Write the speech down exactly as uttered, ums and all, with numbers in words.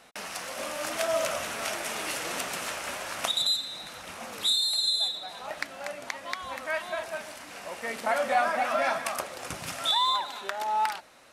Okay, tighten down, tighten down.